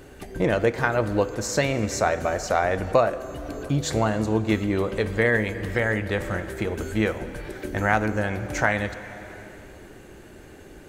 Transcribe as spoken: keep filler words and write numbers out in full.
You know, they kind of look the same side by side, but each lens will give you a very, very different field of view. And rather than trying to